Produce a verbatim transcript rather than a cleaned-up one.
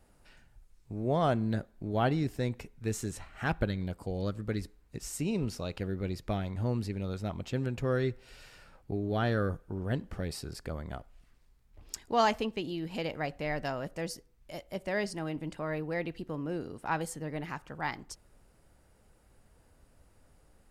One, why do you think this is happening, Nicole? Everybody's, it seems like everybody's buying homes, even though there's not much inventory. Why are rent prices going up? Well, I think that you hit it right there, though. If there's, if there is no inventory, where do people move? Obviously, they're going to have to rent.